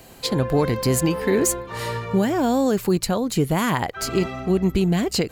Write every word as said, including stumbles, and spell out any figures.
aboard a Disney cruise? Well, if we told you that, it wouldn't be magic,